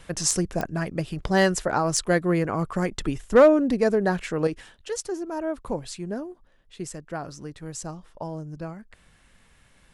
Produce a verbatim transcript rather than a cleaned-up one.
went to sleep that night making plans for Alice Greggory and Arkwright to be thrown together naturally, just as a matter of course, you know, she said drowsily to herself, all in the dark.